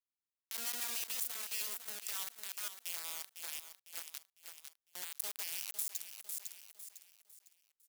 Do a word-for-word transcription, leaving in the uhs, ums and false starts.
And then there may be somebody who can be all, you know, yeah, yeah, yeah, yeah, yeah, it's okay, it's okay, it's okay, it's okay.